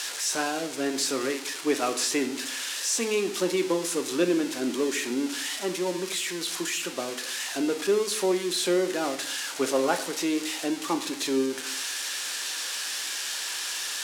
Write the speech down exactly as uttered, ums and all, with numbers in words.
Salve and cerate without stint, singing plenty both of liniment and lotion, and your mixtures pushed about, and the pills for you served out with alacrity and promptitude.